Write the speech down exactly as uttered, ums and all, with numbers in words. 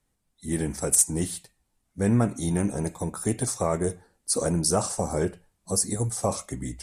Jedenfalls nicht, wenn man ihnen eine konkrete Frage zu einem Sachverhalt aus ihrem Fachgebiet